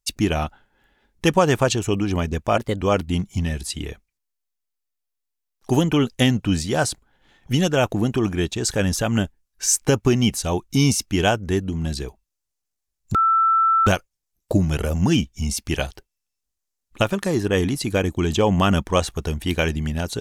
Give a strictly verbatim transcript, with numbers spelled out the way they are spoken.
spira, te poate face să o duci mai departe doar din inerție. Cuvântul entuziasm vine de la cuvântul grecesc care înseamnă stăpânit sau inspirat de Dumnezeu. Dar cum rămâi inspirat? La fel ca izraeliții care culegeau mană proaspătă în fiecare dimineață,